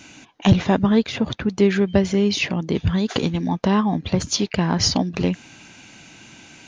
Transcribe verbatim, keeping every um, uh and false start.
Elle fabrique surtout des jeux basés sur des briques élémentaires en plastique à assembler.